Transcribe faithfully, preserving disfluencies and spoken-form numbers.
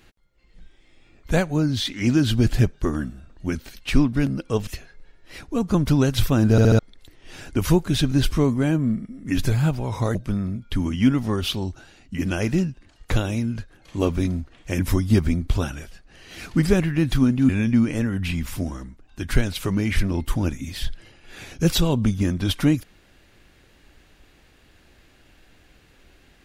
That was Elizabeth Hepburn with Children of... T- Welcome to Let's Find Out. The focus of this program is to have our heart open to a universal, united, kind, loving, and forgiving planet. We've entered into a new, a new energy form, the transformational twenties. Let's all begin to strengthen